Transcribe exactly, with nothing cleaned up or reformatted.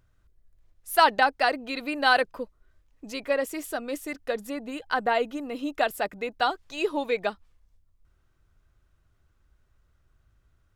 ਸਾਡਾ ਘਰ ਗਿਰਵੀ ਨਾ ਰੱਖੋ। ਜੇਕਰ ਅਸੀਂ ਸਮੇਂ ਸਿਰ ਕਰਜ਼ੇ ਦੀ ਅਦਾਇਗੀ ਨਹੀਂ ਕਰ ਸਕਦੇ ਤਾਂ ਕੀ ਹੋਵੇਗਾ?